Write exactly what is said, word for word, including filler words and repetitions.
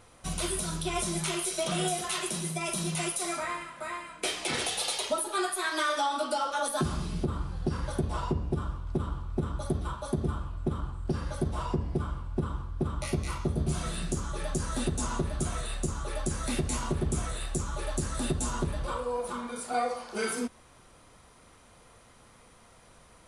Is it some cash in the case? If it is, I probably see the stacks in your face, turn around. Once upon a time, not long ago, I was a listen.